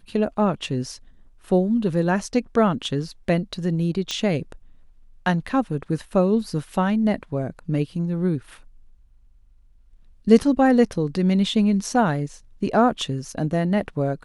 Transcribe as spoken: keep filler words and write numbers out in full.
circular arches formed of elastic branches bent to the needed shape and covered with folds of fine network making the roof. Little by little diminishing in size, the arches and their network